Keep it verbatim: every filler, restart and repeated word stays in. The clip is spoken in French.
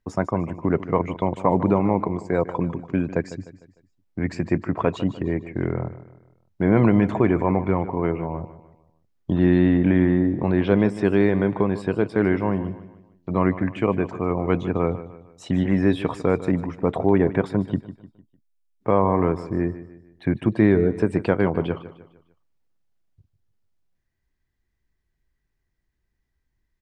cinquante du coup, la plupart du temps. Enfin, au bout d'un moment, on commençait à prendre beaucoup plus de taxis, vu que c'était plus pratique et que... euh, Mais même le métro, il est vraiment bien en Corée, genre... euh, Il est, il est... On n'est jamais serré, et même quand on est serré, tu sais, les gens, ils... c'est dans leur culture d'être, euh, on va dire, euh, civilisés sur ça, tu sais, ils bougent pas trop, il y a personne qui parle, c'est... c'est- Tout est, euh, tu sais, c'est carré, on va dire.